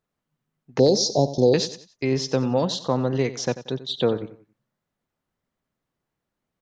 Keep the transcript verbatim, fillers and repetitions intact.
This, at least, is the most commonly accepted story.